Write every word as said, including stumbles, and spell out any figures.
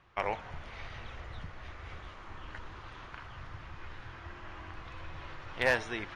Claro. As the